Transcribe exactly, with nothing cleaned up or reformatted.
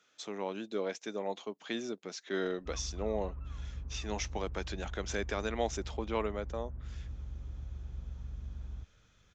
aujourd'hui de rester dans l'entreprise parce que, bah, sinon, heu, sinon je pourrais pas tenir comme ça éternellement, c'est trop dur le matin.